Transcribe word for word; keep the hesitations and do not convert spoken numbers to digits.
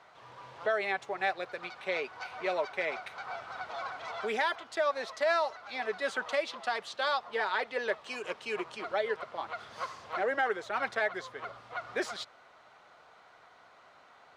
Marie Antoinette, let them eat cake, yellow cake. We have to tell this tale in a dissertation type style. Yeah, I did a cute, a cute, a cute, right here at the pond. Now remember this, I'm gonna tag this video. This is